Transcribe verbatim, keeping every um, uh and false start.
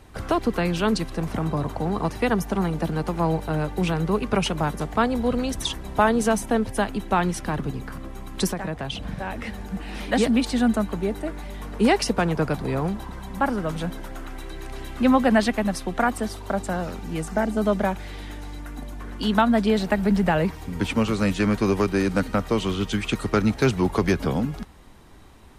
Kto tutaj rządzi w tym Fromborku? Otwieram stronę internetową e, urzędu i proszę bardzo, pani burmistrz, pani zastępca i pani skarbnik. Czy sekretarz? Tak. tak. W naszym ja... mieście rządzą kobiety. Jak się panie dogadują? Bardzo dobrze. Nie mogę narzekać na współpracę. Współpraca jest bardzo dobra. I mam nadzieję, że tak będzie dalej. Być może znajdziemy tu dowody jednak na to, że rzeczywiście Kopernik też był kobietą.